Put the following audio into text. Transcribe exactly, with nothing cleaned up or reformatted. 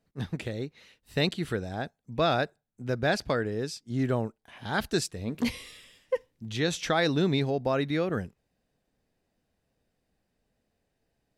Okay. Thank you for that. But the best part is you don't have to stink. Just try Lumi whole body deodorant.